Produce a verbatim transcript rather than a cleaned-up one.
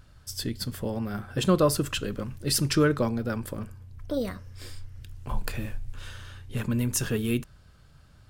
das Zeug zum Vornehmen. Hast du noch das aufgeschrieben? Ist es um die Schule gegangen in dem Fall? Ja. Okay. Ja, man nimmt sich ja jeden